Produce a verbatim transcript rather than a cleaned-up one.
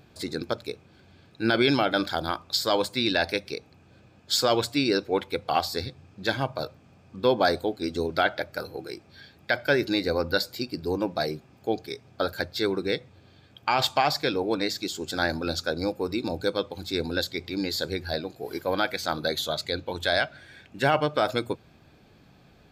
जनपद के नवीन मॉडर्न थाना श्रावस्ती इलाके के श्रावस्ती एयरपोर्ट के पास से है, जहां पर दो बाइकों की जोरदार टक्कर हो गई। टक्कर इतनी ज़बरदस्त थी कि दोनों बाइकों के परखच्चे उड़ गए। आसपास के लोगों ने इसकी सूचना एम्बुलेंस कर्मियों को दी। मौके पर पहुंची एम्बुलेंस की टीम ने सभी घायलों को इकौना के सामुदायिक स्वास्थ्य केंद्र पहुंचाया, जहां पर प्राथमिक